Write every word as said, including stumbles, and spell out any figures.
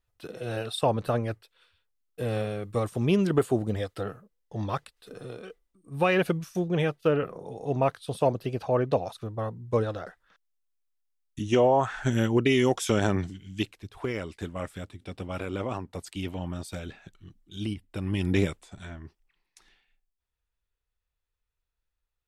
eh, Sametinget eh, bör få mindre befogenheter och makt. Eh, vad är det för befogenheter och makt som Sametinget har idag? Ska vi bara börja där? Ja, och det är ju också en viktigt skäl till varför jag tyckte att det var relevant att skriva om en så här liten myndighet.